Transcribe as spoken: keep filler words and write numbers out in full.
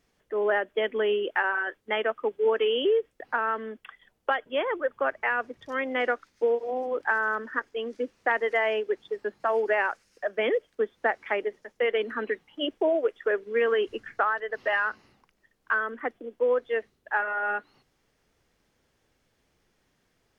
all our deadly uh, NAIDOC awardees. Um, but, yeah, we've got our Victorian NAIDOC Ball um, happening this Saturday, which is a sold-out event, which that caters for thirteen hundred people, which we're really excited about. Um, had some gorgeous uh,